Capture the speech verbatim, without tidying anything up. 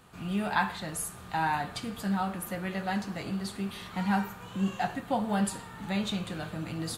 new actors uh, tips on how to stay relevant in the industry, and how uh, people who want to venture into the film industry